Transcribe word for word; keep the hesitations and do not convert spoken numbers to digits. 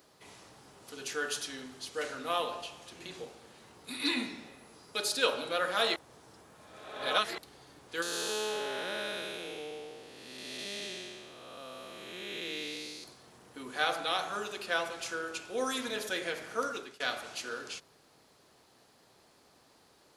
for the church to spread her knowledge to people. But still, no matter how you there who have not heard of the Catholic Church, or even if they have heard of the Catholic Church,